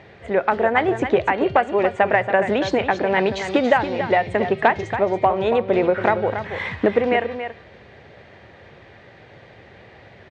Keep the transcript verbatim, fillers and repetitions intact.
Агроаналитики, они позволят собрать различные агрономические данные для оценки качества выполнения полевых работ. Например,